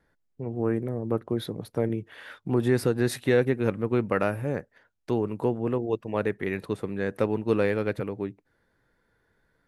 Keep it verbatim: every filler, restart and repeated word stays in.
वही ना, बट कोई समझता नहीं। मुझे सजेस्ट किया कि घर में कोई बड़ा है तो उनको बोलो वो तुम्हारे पेरेंट्स को समझाए, तब उनको लगेगा कि चलो कोई